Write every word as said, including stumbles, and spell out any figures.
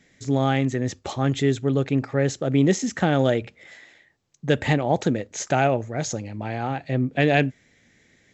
lines and his punches were looking crisp. I mean, this is kind of like the penultimate style of wrestling in my eye. And, and, and